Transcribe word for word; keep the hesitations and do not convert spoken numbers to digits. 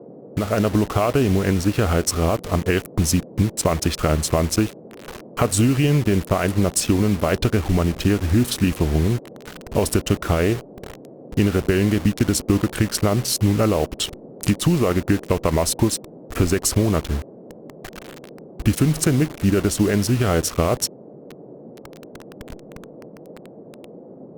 Nach einer Blockade im U N-Sicherheitsrat am elften siebten zweitausenddreiundzwanzig hat Syrien den Vereinten Nationen weitere humanitäre Hilfslieferungen aus der Türkei in Rebellengebiete des Bürgerkriegslands nun erlaubt. Die Zusage gilt laut Damaskus für sechs Monate. Die fünfzehn Mitglieder des U N-Sicherheitsrats